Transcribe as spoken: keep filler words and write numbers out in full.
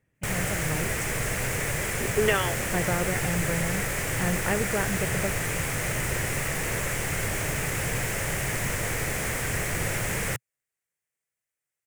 No. By Barbara Ann Brennan. And I would go out and get the book.